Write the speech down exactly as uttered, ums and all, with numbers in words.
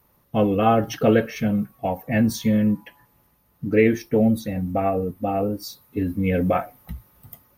A large collection of ancient gravestones and Bal Bals is nearby.